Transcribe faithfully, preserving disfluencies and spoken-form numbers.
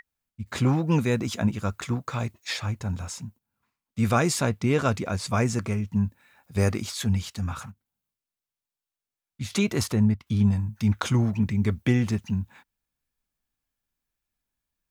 Die Klugen werde ich an ihrer Klugheit scheitern lassen. Die Weisheit derer, die als weise gelten, werde ich zunichte machen. Wie steht es denn mit ihnen, den Klugen, den Gebildeten,